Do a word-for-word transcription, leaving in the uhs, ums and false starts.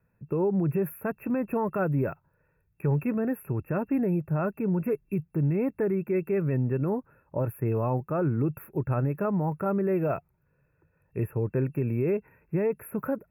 तो मुझे सच में चौंका दिया, क्योंकि मैंने सोचा भी नहीं था कि मुझे इतने तरीके के व्यंजनों और सेवाओं का लुत्फ उठाने का मौका मिलेगा। इस होटल के लिए यह एक सुखद